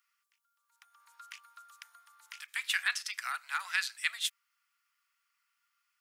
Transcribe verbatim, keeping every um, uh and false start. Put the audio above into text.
The picture entity card now has an image